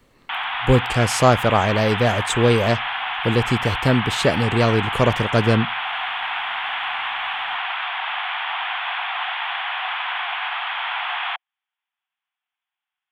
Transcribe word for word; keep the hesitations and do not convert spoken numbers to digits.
بودكاست صافرة على إذاعة سويعة، والتي تهتم بالشأن الرياضي لكرة القدم.